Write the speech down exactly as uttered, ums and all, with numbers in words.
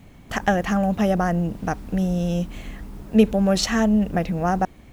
เอ่อทางโรงพยาบาลแบบมีมีโปรโมชั่นหมายถึงว่าแบบ